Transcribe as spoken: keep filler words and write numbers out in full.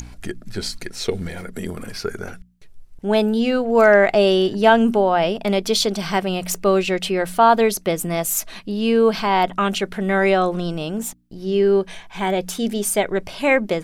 get, just get so mad at me when I say that. When you were a young boy, in addition to having exposure to your father's business, you had entrepreneurial leanings. You had a T V set repair business.